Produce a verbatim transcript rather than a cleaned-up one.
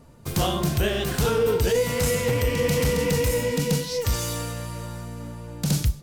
Van weg geweest.